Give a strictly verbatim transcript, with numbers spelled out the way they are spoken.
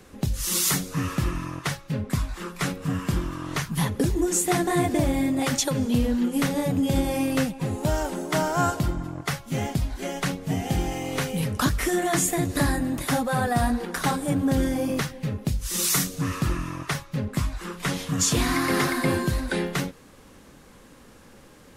Và ước muốn sẽ mãi bên anh trong niềm ngỡ ngây. Để quá khứ đó sẽ tan theo bao làn khói mây. Cha